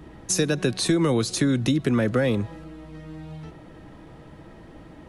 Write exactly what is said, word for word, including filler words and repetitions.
Said that the tumor was too deep in my brain.